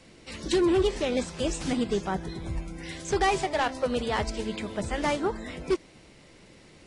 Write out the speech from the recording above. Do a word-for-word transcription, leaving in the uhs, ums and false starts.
जो महंगी fairness paste नहीं दे पाती है। सो गाइस, अगर आपको मेरी आज की वीडियो पसंद आई हो